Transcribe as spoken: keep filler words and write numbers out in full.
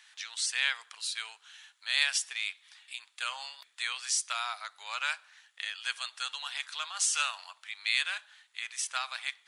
de um servo para o seu mestre. Então Deus está agora é, levantando uma reclamação. A primeira, ele estava re-